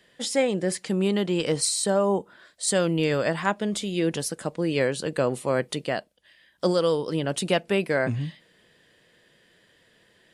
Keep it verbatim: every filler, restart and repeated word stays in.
You're saying this community is so, so new. It happened to you just a couple of years ago for it to get a little, you know, to get bigger. Mm-hmm.